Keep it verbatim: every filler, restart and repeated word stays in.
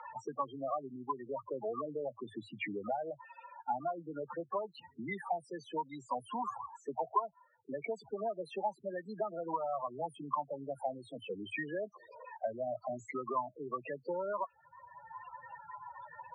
C'est en général au niveau des vertèbres lombaires que se situe le mal. Un mal de notre époque, huit Français sur dix en souffrent. C'est pourquoi la Caisse primaire d'assurance maladie d'Indre-et-Loire lance une campagne d'information sur le sujet. Elle a un slogan évocateur.